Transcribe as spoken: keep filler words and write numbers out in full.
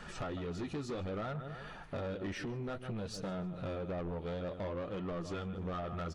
فیاضی که ظاهراً ایشون نتونستن در واقع آراء لازم و نظر